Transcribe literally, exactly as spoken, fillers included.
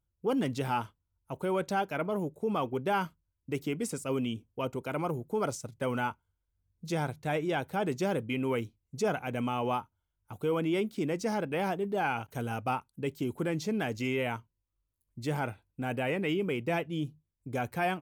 wannan jiha akwai wata ƙaramar hukuma guda da ke bisa tsauni, wato ƙaramar hukumar Sardauna. Jihar ta yi iyaka da jihar Benue, jihar Adamawa. Akwai wani yanki na jihar da ya haɗu da Kalaba da ke kudancin Najeriya. Jihar na da yanayi mai daɗi, ga kayan